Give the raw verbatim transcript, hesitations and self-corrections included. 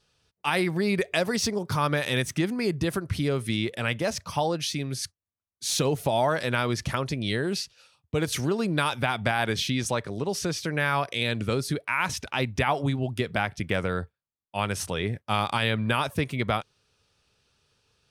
I read every single comment and it's given me a different P O V. And I guess college seems so far and I was counting years, but it's really not that bad as she's like a little sister now. And those who asked, I doubt we will get back together. Honestly, uh, I am not thinking about